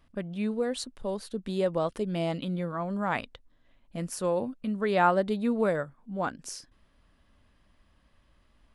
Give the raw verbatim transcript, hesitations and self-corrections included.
but you were supposed to be a wealthy man in your own right, and so in reality you were once.